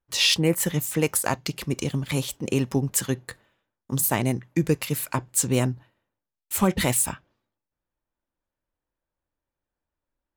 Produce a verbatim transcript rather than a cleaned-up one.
schnellt sie reflexartig mit ihrem rechten Ellbogen zurück, um seinen Übergriff abzuwehren. Volltreffer.